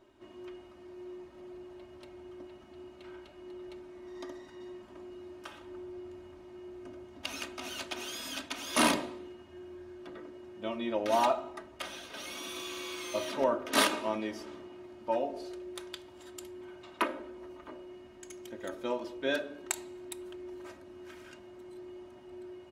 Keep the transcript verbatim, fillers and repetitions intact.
Don't need a lot of torque on these bolts. Take our Phillips bit.